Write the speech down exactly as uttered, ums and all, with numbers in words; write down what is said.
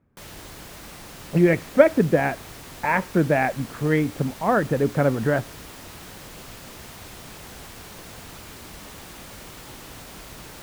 you expected that after that you create some art that it kind of address